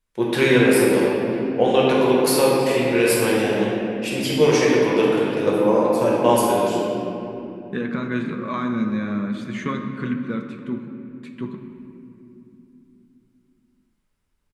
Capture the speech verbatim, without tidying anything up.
Bu thriller mesela. Onlar takılıp kısa bir film resmen yani. Şimdi kim o şey takılır kliplere falan sadece dans eder. Ya kanka işte aynen ya. İşte şu an klipler TikTok TikTok